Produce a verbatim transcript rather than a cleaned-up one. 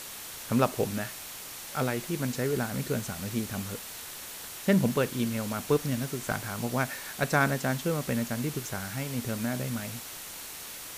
สำหรับผมนะอะไรที่มันใช้เวลาไม่เกินสามนาทีทำเถอะเช่นผมเปิดอีเมลมาปุ๊บเนี่ยนักศึกษาถามบอกว่าอาจารย์อาจารย์ช่วยมาเป็นอาจารย์ที่ปรึกษาให้ในเทอมหน้าได้ไหม